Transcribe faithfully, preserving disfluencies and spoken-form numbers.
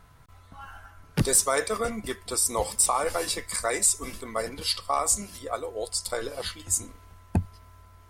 Des Weiteren gibt es noch zahlreiche Kreis- und Gemeindestraßen, die alle Ortsteile erschließen.